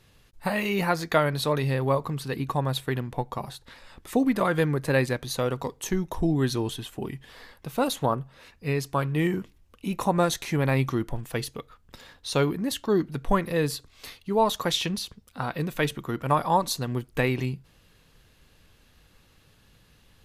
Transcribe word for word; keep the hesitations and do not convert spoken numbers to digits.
Hey, how's it going? It's Ollie here. Welcome to the E-Commerce Freedom Podcast. Before we dive in with today's episode, I've got two cool resources for you. The first one is my new e-commerce Q and A group on Facebook. So in this group, the point is you ask questions uh, in the Facebook group and I answer them with daily